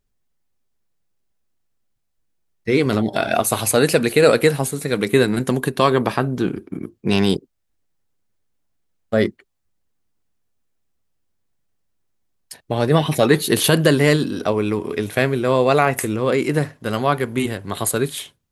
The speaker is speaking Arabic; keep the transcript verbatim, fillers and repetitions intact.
ايه، ما انا اصل حصلت لي قبل كده، واكيد حصلت لك قبل كده، ان انت ممكن تعجب بحد يعني. طيب، ما هو دي ما حصلتش الشده اللي هي ال- او اللي الفهم اللي هو ولعت، اللي هو ايه ايه ده ده انا معجب بيها، ما حصلتش.